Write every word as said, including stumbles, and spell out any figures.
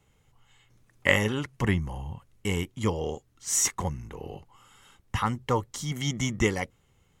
El primo e io secondo, tanto chi vidi della